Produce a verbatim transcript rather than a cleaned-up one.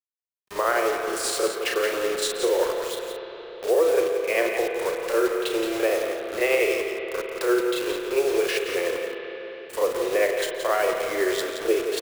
Mine subterranean stores, more than ample for thirteen men, nay, for thirteen Englishmen, for the next five years at least.